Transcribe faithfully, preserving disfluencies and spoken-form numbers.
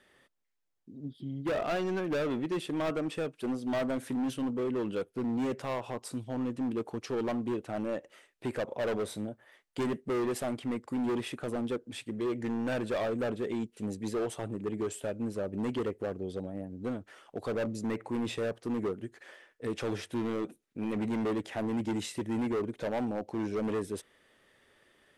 Ya aynen öyle abi. Bir de şimdi madem şey yapacaksınız, madem filmin sonu böyle olacaktı, niye ta Hudson Hornet'in bile koçu olan bir tane pick-up arabasını gelip böyle sanki McQueen yarışı kazanacakmış gibi günlerce, aylarca eğittiniz. Bize o sahneleri gösterdiniz abi. Ne gerek vardı o zaman yani, değil mi? O kadar biz McQueen'in şey yaptığını gördük. E, çalıştığını, ne bileyim böyle kendini geliştirdiğini gördük, tamam mı? O Cruz Ramirez'le